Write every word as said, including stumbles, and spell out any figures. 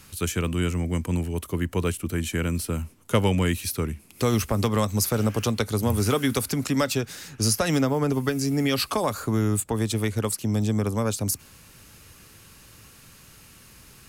Co się raduję, że mogłem panu Włodkowi podać tutaj dzisiaj ręce kawał mojej historii. To już pan dobrą atmosferę na początek rozmowy zrobił. To w tym klimacie zostańmy na moment, bo między innymi o szkołach w powiecie wejherowskim będziemy rozmawiać. Tam